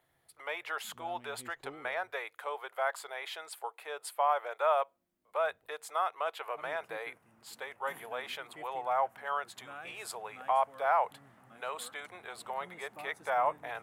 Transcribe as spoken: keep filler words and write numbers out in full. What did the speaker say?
major school district to mandate COVID vaccinations for kids five and up, but it's not much of a mandate. State regulations will allow parents to easily opt out. No student is going to get kicked out, and